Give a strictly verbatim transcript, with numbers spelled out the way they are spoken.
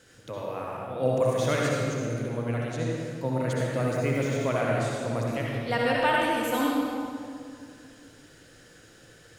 o profesores incluso que no quieren volver a clase con respecto a distritos escolares con más dinero. La peor parte es que son